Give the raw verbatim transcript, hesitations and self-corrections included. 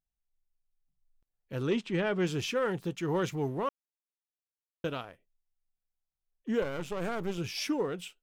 At least you have his assurance that your horse will run, said I. Yes, I have his assurance,